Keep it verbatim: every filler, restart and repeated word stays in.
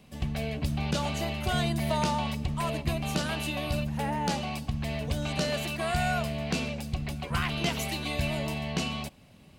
Don't you crying for all the good times you've had. Well, there's a girl right next to you.